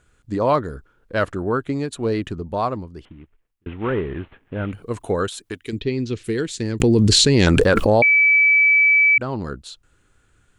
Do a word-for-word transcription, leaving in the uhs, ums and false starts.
The auger, after working its way to the bottom of the heap, is raised, and, of course, it contains a fair sample of the sand at all downwards.